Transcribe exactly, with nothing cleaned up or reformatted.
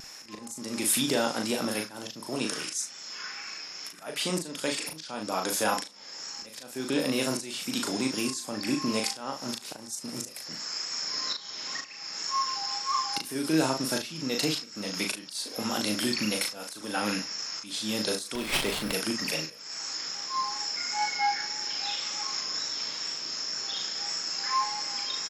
glänzenden Gefieder an die amerikanischen Kolibris. Die Weibchen sind recht unscheinbar gefärbt. Nektarvögel ernähren sich wie die Kolibris von Blütennektar und kleinsten Insekten. Die Vögel haben verschiedene Techniken entwickelt, um an den Blütennektar zu gelangen, wie hier das Durchstechen der Blütenwände.